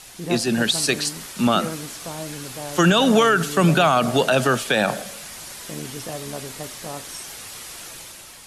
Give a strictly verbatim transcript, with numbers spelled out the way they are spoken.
is in her sixth month. For no word from God will ever fail. And you just add another text box.